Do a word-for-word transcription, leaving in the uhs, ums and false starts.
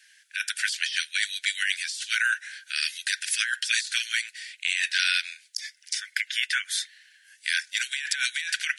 At the Christmas show, Wade will be wearing his sweater. Uh, we'll get the fireplace going and um, some taquitos. Yeah, you know, we had to we had to put a